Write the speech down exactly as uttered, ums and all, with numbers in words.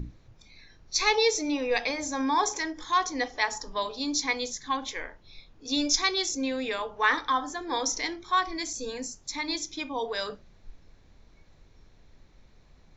Chinese New Year is the most important festival in Chinese culture. In Chinese New Year, one of the most important things Chinese people will